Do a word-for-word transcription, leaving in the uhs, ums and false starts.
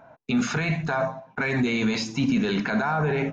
In fretta prende i vestiti del cadavere